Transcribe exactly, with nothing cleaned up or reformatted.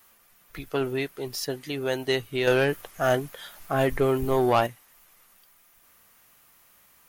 People weep instantly when they hear it, and I don't know why.